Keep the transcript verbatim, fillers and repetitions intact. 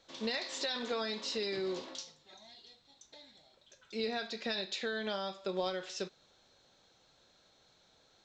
Next I'm going to, you have to kind of turn off the water supply.